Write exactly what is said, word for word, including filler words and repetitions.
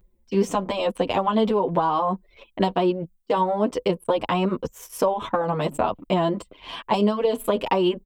do something, it's like I wanna do it well, and if I don't, it's like I am so hard on myself, and I notice, like, I